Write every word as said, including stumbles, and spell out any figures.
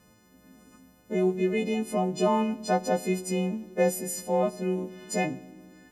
We will be reading from John chapter fifteen, verses four through ten.